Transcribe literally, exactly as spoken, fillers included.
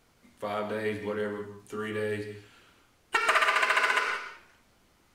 five days, whatever, three days.